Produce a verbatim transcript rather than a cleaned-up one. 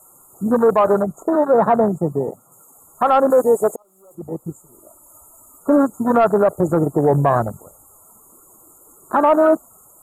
이름을 바르는 최후의 하나님에게 하나님에 대해서 이해하지 못했습니다. 그래서 죽은 아들 앞에서 그렇게 원망하는 거예요. 하나님의